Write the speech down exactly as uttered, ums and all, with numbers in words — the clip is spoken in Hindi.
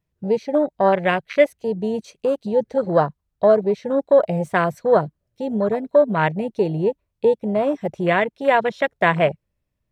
विष्णु और राक्षस के बीच एक युद्ध हुआ और विष्णु को एहसास हुआ कि मुरन को मारने के लिए एक नए हथियार की आवश्यकता है।